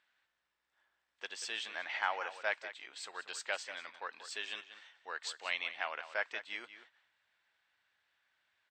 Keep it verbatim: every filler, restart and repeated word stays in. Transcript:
the decision and how it affected you. So we're discussing an important decision. We're explaining how it affected you.